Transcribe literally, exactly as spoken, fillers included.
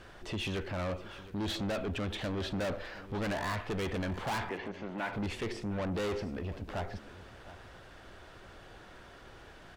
Tissues are kind of loosened up, the joints are kind of loosened up. We're going to activate them in practice. This is not going to be fixed in one day. It's something that you have to practice.